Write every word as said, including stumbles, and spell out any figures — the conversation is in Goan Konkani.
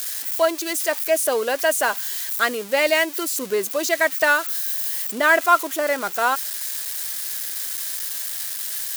पंचवीस टक्के सवलत आसा आनी वेल्यान तूं सुबेज पयशे काडटा? नाडपाक उठला रे म्हाका?